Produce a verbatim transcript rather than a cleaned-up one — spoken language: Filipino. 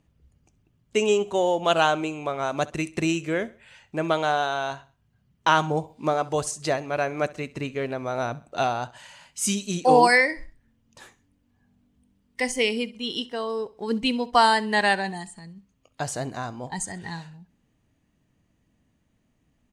tingin ko maraming mga matri-trigger na mga amo, mga boss dyan. Maraming matri-trigger na mga uh, C E O. Or, kasi hindi ikaw, hindi mo pa nararanasan. As an amo. As an amo.